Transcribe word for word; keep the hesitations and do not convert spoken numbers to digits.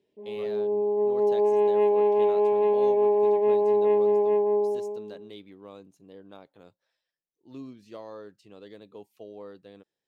and North Texas therefore cannot turn the ball over because you're playing a team that runs the system that Navy runs, and they're not gonna lose yards. You know, they're gonna go forward. They're gonna